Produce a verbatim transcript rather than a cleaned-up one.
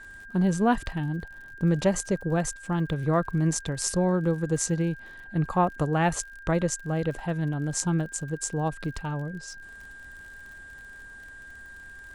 On his left hand, the majestic west front of York Minster soared over the city and caught the last brightest light of heaven on the summits of its lofty towers.